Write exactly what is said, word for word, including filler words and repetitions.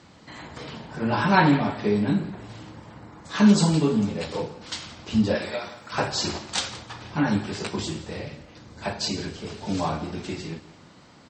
그러나 하나님 앞에는 한 성도님이라도 빈자리가 같이 하나님께서 보실 때 같이 그렇게 공허하게 느껴질